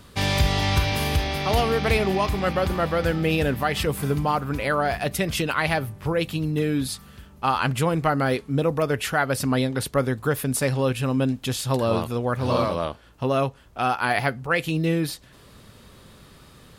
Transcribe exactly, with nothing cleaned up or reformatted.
Hello, everybody, and welcome to My Brother, My Brother, and Me, an advice show for the modern era. Attention, I have breaking news. Uh, I'm joined by my middle brother, Travis, and my youngest brother, Griffin. Say hello, gentlemen. Just hello, hello. The word hello. Hello, hello. Hello. Uh, I have breaking news.